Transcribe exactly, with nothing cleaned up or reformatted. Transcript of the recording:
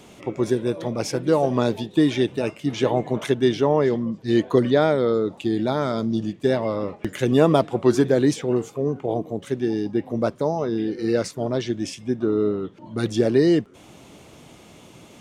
Proposé d'être ambassadeur, on m'a invité, j'ai été actif, j'ai rencontré des gens et, on, et Kolia, euh, qui est là, un militaire euh, ukrainien, m'a proposé d'aller sur le front pour rencontrer des, des combattants et, et à ce moment-là, j'ai décidé de, bah, d'y aller.